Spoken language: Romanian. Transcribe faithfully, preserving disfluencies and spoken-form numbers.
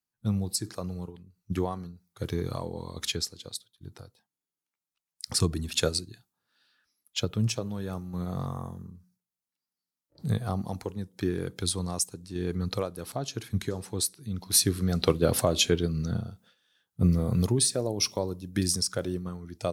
înmulțit la numărul de oameni care au acces la această utilitate sau beneficiază de ea. Și atunci noi am, am, am pornit pe, pe zona asta de mentorat de afaceri, fiindcă eu am fost inclusiv mentor de afaceri în, în, în Rusia la o școală de business care ei m-au invitat